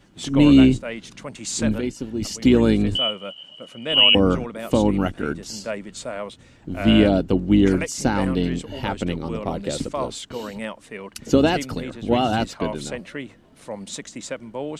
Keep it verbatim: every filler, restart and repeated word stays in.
me invasively stealing over, but from then on, it was all about phone records David Sales, via um, the weird sounding happening on the podcast of this. So that's clear. Well, that's good to know. From sixty-seven balls.